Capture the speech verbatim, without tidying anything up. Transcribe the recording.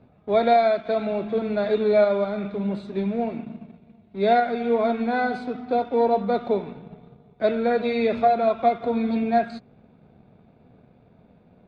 ولا تموتن إلا وأنتم مسلمون. يا أيها الناس اتقوا ربكم الذي خلقكم من نفس